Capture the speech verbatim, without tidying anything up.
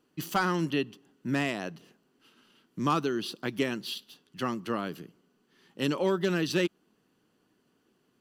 founded MAD, Mothers Against Drunk Driving, an organization